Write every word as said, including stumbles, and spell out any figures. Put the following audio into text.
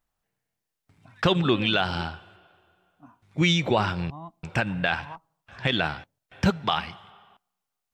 Không luận là quy hoàng thành đạt hay là thất bại,